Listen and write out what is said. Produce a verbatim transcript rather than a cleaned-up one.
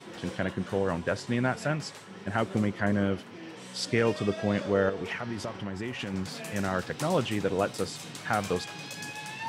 can kind of control our own destiny in that sense? And how can we kind of scale to the point where we have these optimizations in our technology that lets us have those